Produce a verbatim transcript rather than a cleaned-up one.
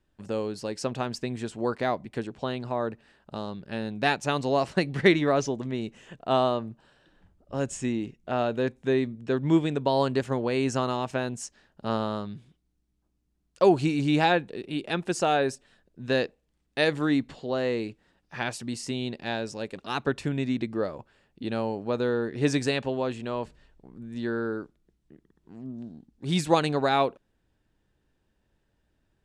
of those. Like sometimes things just work out because you're playing hard. Um, and that sounds a lot like Brady Russell to me. Um, let's see. Uh, they they they're moving the ball in different ways on offense. Um, oh, he he had he emphasized that every play has to be seen as like an opportunity to grow. You know, whether his example was, you know, if you're he's running a route